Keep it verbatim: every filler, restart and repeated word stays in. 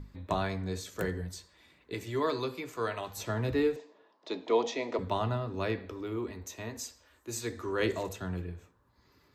buying this fragrance. If you are looking for an alternative to Dolce and Gabbana Light Blue Intense, this is a great alternative.